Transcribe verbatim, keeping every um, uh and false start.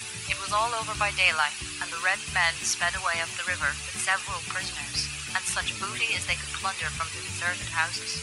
It was all over by daylight, and the red men sped away up the river with several prisoners, and such booty as they could plunder from the deserted houses.